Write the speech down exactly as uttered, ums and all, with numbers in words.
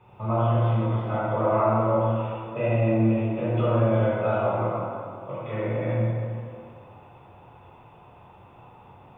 Al máximo que están colaborando en el intento de dar la broma, porque